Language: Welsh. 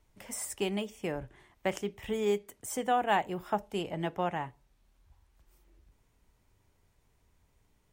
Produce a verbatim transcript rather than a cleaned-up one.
Cysgu neithiwr, felly pryd sydd ora i'w chodi yn y bore?